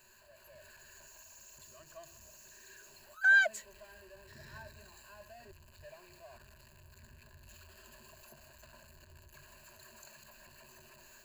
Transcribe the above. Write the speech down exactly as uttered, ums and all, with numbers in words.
It's uncomfortable. What? I, you know, I bet it said on your car.